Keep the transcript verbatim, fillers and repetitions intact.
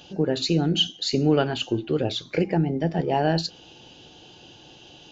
decoracions simulen escultures ricament detallades